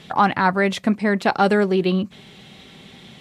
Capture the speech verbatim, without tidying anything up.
on average compared to other leading